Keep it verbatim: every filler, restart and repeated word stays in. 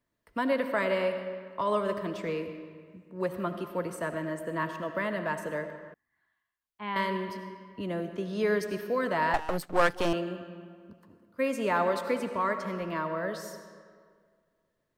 Monday to Friday, all over the country, with Monkey forty-seven as the national brand ambassador. And, you know, the years before that, I was working crazy hours, crazy bartending hours,